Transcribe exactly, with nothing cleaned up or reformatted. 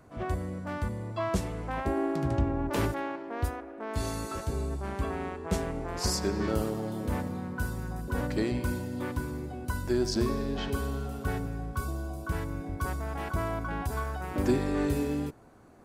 Senão quem deseja